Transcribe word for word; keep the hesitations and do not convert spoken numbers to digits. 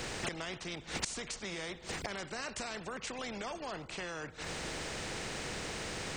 in nineteen sixty-eight, and at that time, virtually no one cared